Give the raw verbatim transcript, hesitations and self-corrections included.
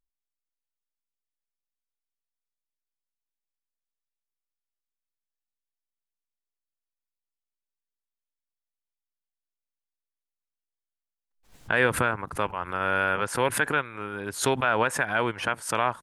ايوه فاهمك طبعا. آه، بس هو الفكره ان السوق بقى واسع قوي، مش عارف الصراحه